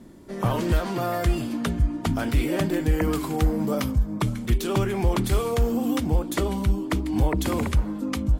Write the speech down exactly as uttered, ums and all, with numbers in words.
Hauna mari andiende newe kumba, nditori moto moto moto.